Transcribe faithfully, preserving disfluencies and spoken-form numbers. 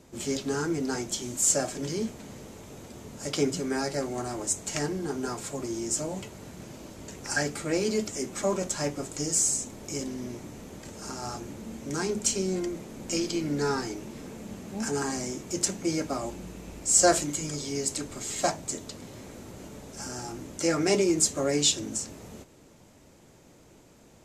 Vietnam in nineteen seventy. I came to America when I was ten. I'm now forty years old. I created a prototype of this in um, nineteen eighty-nine, and I it took me about seventeen years to perfect it. Um, there are many inspirations.